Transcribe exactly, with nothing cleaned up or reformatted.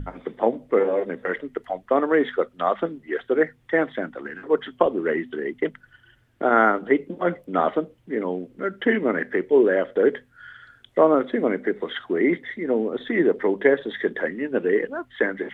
And the pump, or ordinary person, the pump on him, he's got nothing yesterday, ten cent a litre, which is probably raised today again. Um, heating oil, nothing. You know, there are too many people left out. There are too many people squeezed. You know, I see the protest is continuing today, and that sends a